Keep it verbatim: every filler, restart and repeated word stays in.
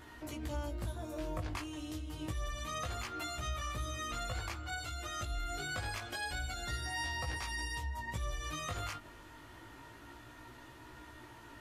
दिखा खाऊंगी।